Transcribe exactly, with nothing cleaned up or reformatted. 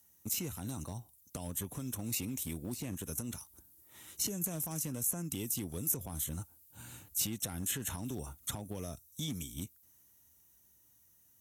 气含量高，导致昆虫形体无限制的增长。现在发现的三叠纪文字化石呢，其展翅长度啊超过了一米。